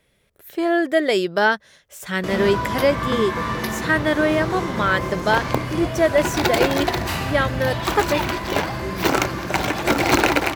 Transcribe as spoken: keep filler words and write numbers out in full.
ꯐꯤꯜꯗ ꯂꯩꯕ ꯁꯥꯟꯅꯔꯣꯏ ꯈꯔꯒꯤ ꯁꯥꯟꯅꯔꯣꯏ ꯑꯃ ꯃꯥꯟꯗꯕ ꯂꯤꯆꯠ ꯑꯁꯤꯗ ꯑꯩ ꯌꯥꯝꯅ ꯇꯨꯀꯠꯆꯩ꯫